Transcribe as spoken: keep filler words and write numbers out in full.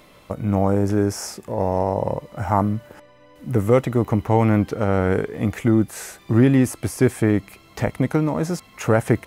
noises or hum. The vertical component uh, includes really specific technical noises, traffic